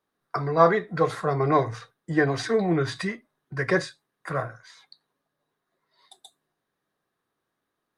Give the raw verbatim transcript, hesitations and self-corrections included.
amb l'hàbit dels framenors i en el seu monestir d'aquests frares.